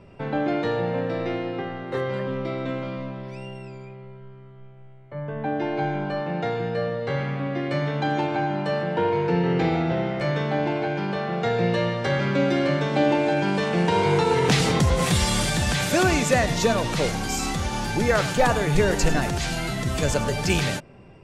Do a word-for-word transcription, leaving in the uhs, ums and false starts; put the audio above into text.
Phillies and General Colts, we are gathered here tonight because of the demon